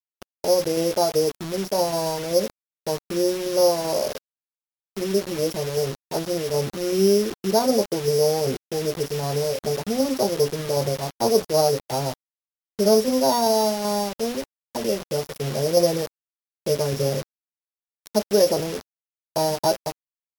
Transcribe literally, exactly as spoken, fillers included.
어, 내가 내 전문성을 더 길러 길리기 위해서는 단순히 이런 일, 일하는 것도 물론 도움이 되지만은 뭔가 행동적으로 좀 더 내가 하고 들어야겠다. 그런 생각을 하게 되었습니다. 왜냐면은 제가 이제 학교에서는 아, 아, 아,